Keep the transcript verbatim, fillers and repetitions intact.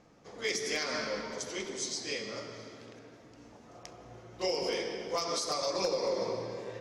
Questi hanno costruito un sistema dove, quando stava loro